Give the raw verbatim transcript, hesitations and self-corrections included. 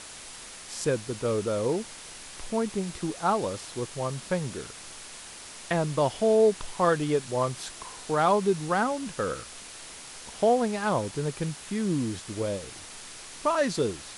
said the Dodo, pointing to Alice with one finger. And the whole party at once crowded round her, calling out in a confused way, "Prizes!